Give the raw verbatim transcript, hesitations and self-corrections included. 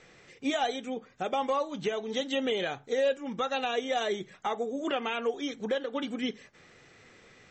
Iyayi tu abamba auja kunjenjemera etu mpaka na iyayi akukukuta mano kudanda kuli kuti